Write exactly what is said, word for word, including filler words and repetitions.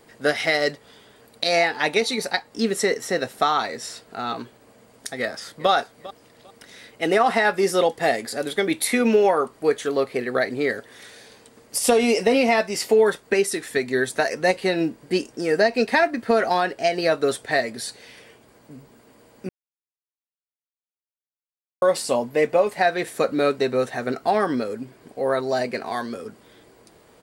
the head, and I guess you could even say, say the thighs, um, I guess. But, and they all have these little pegs. Uh, there's going to be two more which are located right in here. So you, then you have these four basic figures that that can be, you know, that can kind of be put on any of those pegs. They both have a foot mode, they both have an arm mode, or a leg and arm mode.